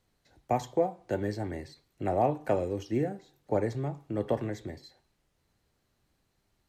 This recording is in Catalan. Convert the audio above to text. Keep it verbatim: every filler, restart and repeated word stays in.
Pasqua, de mes a mes; Nadal, cada dos dies; Quaresma, no tornes més.